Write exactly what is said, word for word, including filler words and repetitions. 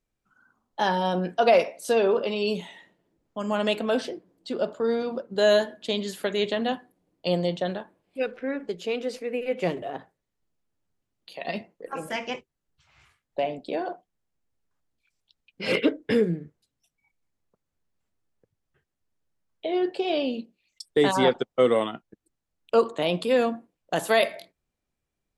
Um, okay, so anyone want to make a motion to approve the changes for the agenda and the agenda? To approve the changes for the agenda. Okay. I'll second. Thank you. Okay. Stacey, uh, you have to vote on it. Oh, thank you. That's right.